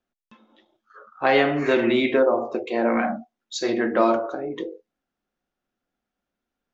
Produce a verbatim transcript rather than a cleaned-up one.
"I am the leader of the caravan," said a dark-eyed